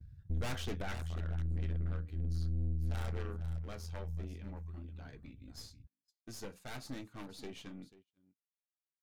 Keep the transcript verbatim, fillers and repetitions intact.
have actually backfired, made Americans fatter, less healthy, and more prone to diabetes. This is a fascinating conversation